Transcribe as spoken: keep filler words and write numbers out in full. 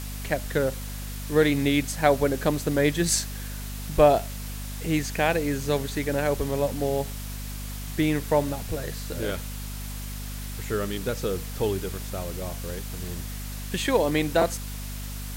Kepka really needs help when it comes to majors, but his caddy is obviously going to help him a lot more being from that place. So. Yeah, for sure. I mean, that's a totally different style of golf, right? I mean, for sure. I mean, that's